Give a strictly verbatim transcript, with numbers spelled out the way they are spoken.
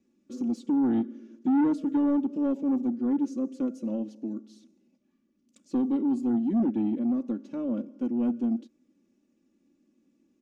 of the story, the U S would go on to pull off one of the greatest upsets in all of sports. So, but it was their unity and not their talent that led them to